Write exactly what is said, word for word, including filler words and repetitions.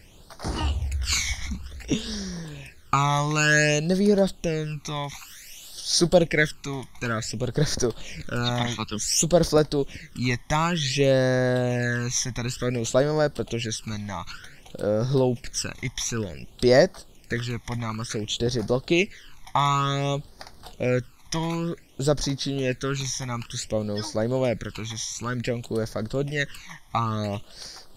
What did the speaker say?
Ale nevyhrát tento superkreftu, teda superkreftu, superfletu. Uh, superfletu je ta, že se tady spavnou slimeové, protože jsme na uh, hloubce Y pět, takže pod náma jsou čtyři bloky a uh, to zapříčinuje to, že se nám tu spavnou slimeové, protože slime junků je fakt hodně a